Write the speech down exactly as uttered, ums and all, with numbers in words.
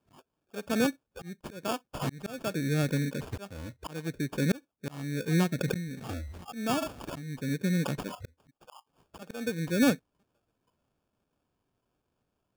그렇다면 유체가 반자자를 이어야 되는 것이라 발음을 쓸 때는 랑을 을라가 됩니다. 하나 강정이 되는 것이다. 자, 그런데 문제는